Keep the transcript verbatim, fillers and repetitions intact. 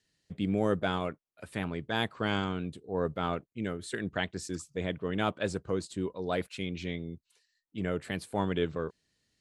be more about a family background or about, you know, certain practices they had growing up, as opposed to a life-changing, you know, transformative or